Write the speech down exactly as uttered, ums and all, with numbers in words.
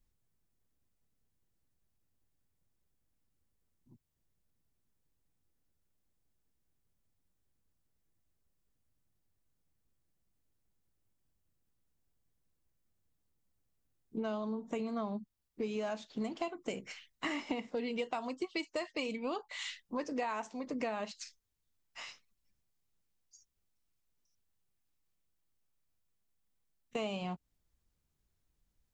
Não, não tenho não. E acho que nem quero ter. Hoje em dia tá muito difícil ter filho, viu? Muito gasto, muito gasto. Tenho.